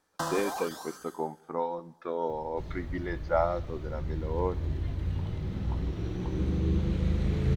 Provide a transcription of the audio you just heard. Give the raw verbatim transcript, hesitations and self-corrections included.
in questo confronto privilegiato della Meloni.